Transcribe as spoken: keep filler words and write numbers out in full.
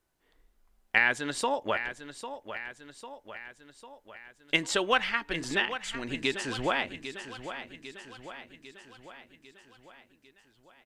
as an assault weapon. As an assault weapon. As an assault weapon. As an assault weapon. And so what happens so next what happens when he gets his way? He gets his way. He gets his way. He gets his way. He gets his way. He gets his way.